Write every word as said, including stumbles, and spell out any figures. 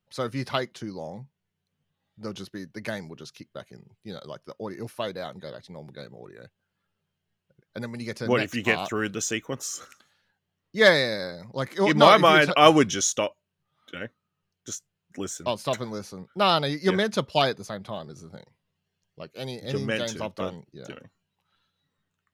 So if you take too long, they'll just be the game will just kick back in. You know, like the audio, it'll fade out and go back to normal game audio. And then when you get to the what next if you part, get through the sequence? Yeah, yeah, yeah. Like in no, my mind, t- I would just stop. You know, just listen. Oh, stop and listen. No, no, you're yeah. meant to play at the same time. Is the thing. Like any any games I've done, yeah. Doing.